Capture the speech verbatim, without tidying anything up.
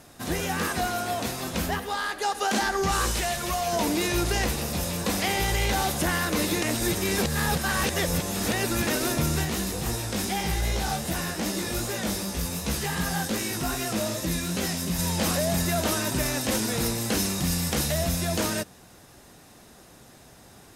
Piano, that's why I go for that rock and roll music. Any old time you get it, you have like this. It's really any old time you use it. Gotta be rock and roll music. If you wanna dance with me, if you wanna.